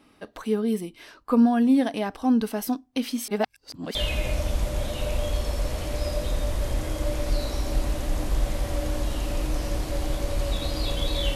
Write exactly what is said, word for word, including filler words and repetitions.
prioriser, comment lire et apprendre de façon efficiente.